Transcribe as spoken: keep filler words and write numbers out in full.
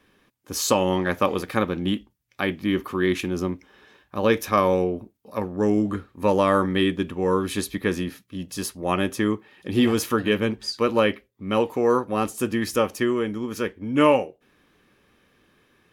the song I thought was a kind of a neat idea of creationism. I liked how a rogue Valar made the dwarves just because he he just wanted to, and he yeah, was forgiven. But like Melkor wants to do stuff too, and Luva's like, no.